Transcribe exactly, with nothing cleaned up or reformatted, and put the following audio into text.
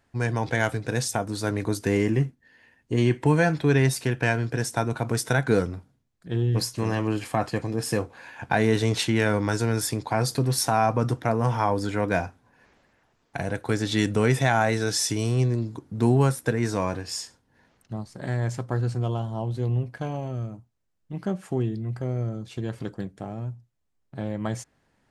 O meu irmão pegava emprestado dos amigos dele. E porventura esse que ele pegava emprestado acabou estragando. Não, não Eita. lembro de fato o que aconteceu. Aí a gente ia mais ou menos assim, quase todo sábado pra Lan House jogar. Aí era coisa de dois reais assim, em duas, três horas. Nossa, é, essa parte assim da Lan House eu nunca, nunca fui, nunca cheguei a frequentar. É, mas